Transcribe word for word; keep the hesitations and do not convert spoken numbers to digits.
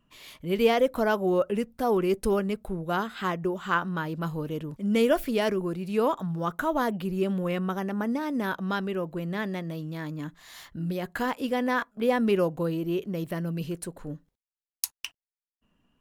rĩrĩa rĩkoragwo rĩtaũrĩtwo nĩ kuuga handũ ha maĩ mahoreru. Nairobi yarugũririo mwaka wa ngiri ĩmwe magana manana ma mĩrongo ĩnana na inyanya, mĩaka igana rĩa mĩrongo ĩrĩ na ithano mĩhĩtũku.